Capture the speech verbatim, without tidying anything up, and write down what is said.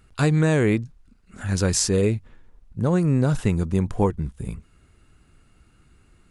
I married, as I say, knowing nothing of the important thing.